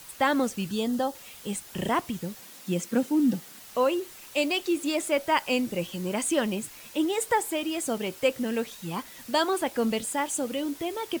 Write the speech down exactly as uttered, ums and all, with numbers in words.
estamos viviendo es rápido y es profundo. Hoy, en Equis Y Zeta Entre Generaciones, en esta serie sobre tecnología, vamos a conversar sobre un tema que